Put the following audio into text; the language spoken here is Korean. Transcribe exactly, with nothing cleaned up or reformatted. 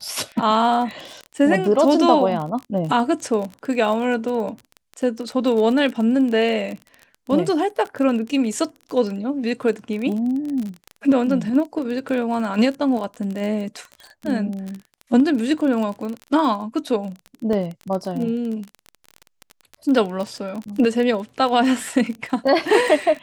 아, 제 뭐 생 늘어진다고 저도 해야 하나? 네. 아, 그쵸. 그게 아무래도 저도 저도 원을 봤는데 원도 네. 살짝 그런 느낌이 있었거든요. 뮤지컬 느낌이. 음. 근데 완전 음. 대놓고 뮤지컬 영화는 아니었던 것 같은데 투는 음. 완전 뮤지컬 영화였구나. 그쵸? 네, 맞아요. 음, 진짜 몰랐어요. 음. 근데 재미없다고 하셨으니까